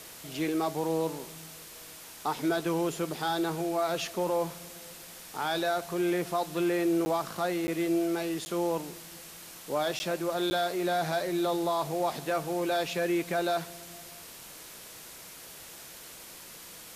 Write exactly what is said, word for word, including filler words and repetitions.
المبرور، أحمده سبحانه وأشكره على كل فضل وخير ميسور، وأشهد أن لا إله إلا الله وحده لا شريك له